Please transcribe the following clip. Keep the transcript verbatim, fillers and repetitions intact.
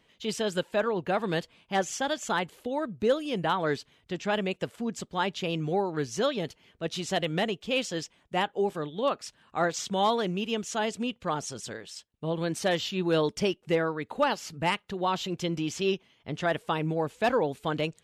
She says the federal government has set aside four billion dollars to try to make the food supply chain more resilient, but she said in many cases that overlooks our small and medium-sized meat processors. Baldwin says she will take their requests back to Washington, D C and try to find more federal funding